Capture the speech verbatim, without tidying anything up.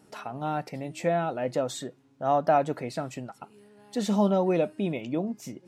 糖啊、甜甜圈啊来教室，然后大家就可以上去拿。这时候呢，为了避免拥挤，